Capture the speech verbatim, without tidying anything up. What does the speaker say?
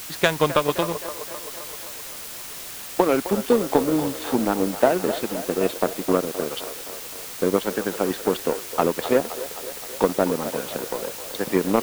¿Es que han contado todo? Bueno, el punto en común fundamental es el interés particular de Pedro Sánchez. Pedro Sánchez está dispuesto a lo que sea con tal de mantenerse en el poder. Es decir, no